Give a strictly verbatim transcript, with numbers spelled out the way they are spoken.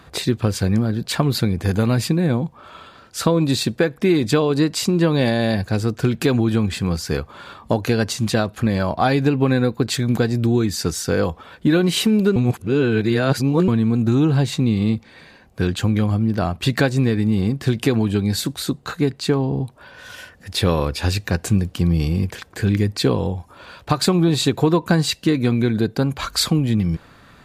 칠이팔사님 아주 참을성이 대단하시네요. 서은지 씨, 백디, 저 어제 친정에 가서 들깨 모종 심었어요. 어깨가 진짜 아프네요. 아이들 보내놓고 지금까지 누워 있었어요. 이런 힘든 일을 리아 승원님은 늘 하시니 늘 존경합니다. 비까지 내리니 들깨 모종이 쑥쑥 크겠죠. 그렇죠. 자식 같은 느낌이 들, 들겠죠. 박성준 씨, 고독한 식기에 연결됐던 박성준입니다.